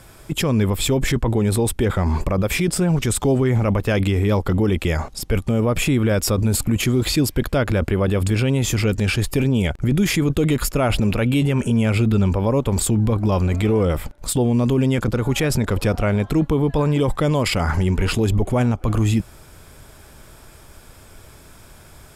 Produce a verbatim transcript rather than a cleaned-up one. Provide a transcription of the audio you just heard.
Вовлеченные во всеобщую погоню за успехом. Продавщицы, участковые, работяги и алкоголики. Спиртное вообще является одной из ключевых сил спектакля, приводя в движение сюжетные шестерни, ведущие в итоге к страшным трагедиям и неожиданным поворотам в судьбах главных героев. К слову, на долю некоторых участников театральной труппы выпала нелегкая ноша. Им пришлось буквально погрузить